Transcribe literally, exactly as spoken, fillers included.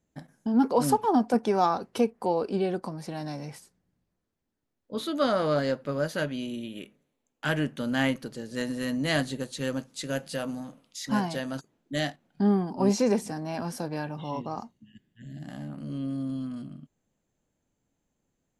なんかおうん。蕎麦の時は結構入れるかもしれないです。お蕎麦はやっぱわさびあるとないとで全然ね、味が違いま、違っちゃうもん、違っはい。ちゃいますね。うん、美うん。味しいですよね、わさびある美味しいです方が。ね。うん。